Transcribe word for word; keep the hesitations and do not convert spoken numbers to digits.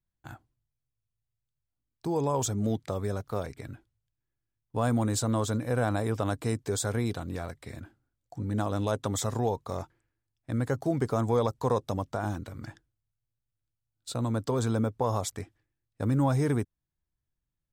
Tuo lause muuttaa vielä kaiken. Vaimoni sanoo sen eräänä iltana keittiössä riidan jälkeen, kun minä olen laittamassa ruokaa, emmekä kumpikaan voi olla korottamatta ääntämme. Sanomme toisillemme pahasti, ja minua hirvittää.